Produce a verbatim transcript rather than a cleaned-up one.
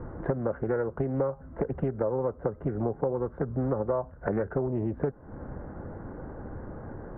تم خلال القمة تأكيد ضرورة تركيز مفاوضة سد النهضة على كونه سد